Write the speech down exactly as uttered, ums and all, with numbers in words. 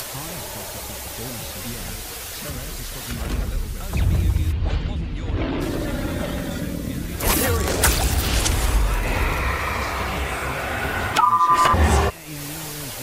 Yeah. So else is talking about a little bit. Oh, so you, you, it wasn't your